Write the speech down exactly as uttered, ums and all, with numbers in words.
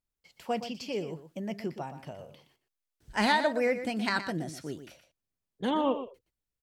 twenty-two in the coupon code. I had a weird thing happen this week. No.